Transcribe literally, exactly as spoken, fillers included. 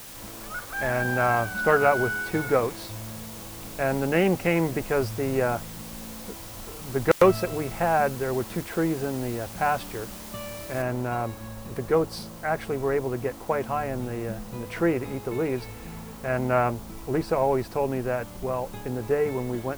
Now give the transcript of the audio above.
and uh, started out with two goats. And the name came because the, uh, the goats that we had, there were two trees in the uh, pasture, and um, the goats actually were able to get quite high in the, uh, in the tree to eat the leaves. And um, Lisa always told me that, well, in the day when we went